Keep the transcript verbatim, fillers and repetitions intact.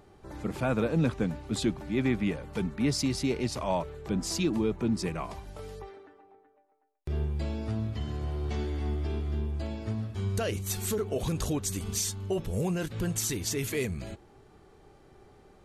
Vir verdere inligting besoek w w w punt b c c s a punt co punt z a. Tyd vir oggendgodsdiens op honderd punt ses F M.